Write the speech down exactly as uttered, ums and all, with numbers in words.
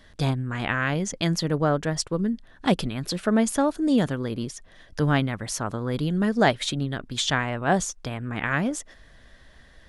"Damn my eyes," answered a well-dressed woman. "I can answer for myself and the other ladies. Though I never saw the lady in my life, she need not be shy of us, damn my eyes."